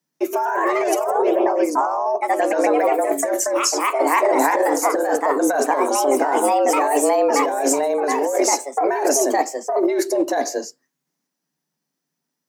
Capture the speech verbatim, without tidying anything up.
His name is Royce Madison, Texas. From Houston, Texas.